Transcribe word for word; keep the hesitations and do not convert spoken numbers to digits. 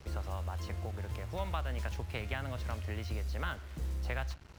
있어서 마치 꼭 이렇게 후원받으니까 좋게 얘기하는 것처럼 들리시겠지만 제가